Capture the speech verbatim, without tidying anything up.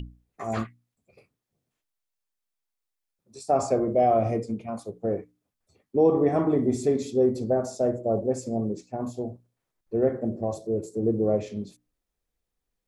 Um, I just ask that we bow our heads in council prayer. Lord, we humbly beseech thee to vouchsafe thy blessing on this council, direct and prosper its deliberations,